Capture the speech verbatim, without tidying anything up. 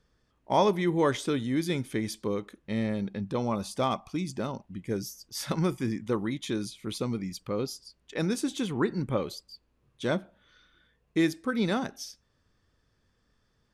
All of you who are still using Facebook and, and don't want to stop, please don't, because some of the, the reaches for some of these posts, and this is just written posts, Jeff, is pretty nuts.